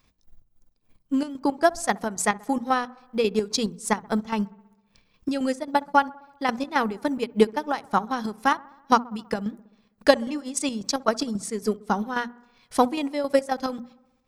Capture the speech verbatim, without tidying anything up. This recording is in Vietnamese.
Ngưng cung cấp sản phẩm dàn phun hoa để điều chỉnh giảm âm thanh. Nhiều người dân băn khoăn làm thế nào để phân biệt được các loại pháo hoa hợp pháp hoặc bị cấm. Cần lưu ý gì trong quá trình sử dụng pháo hoa? Phóng viên vê o vê Giao thông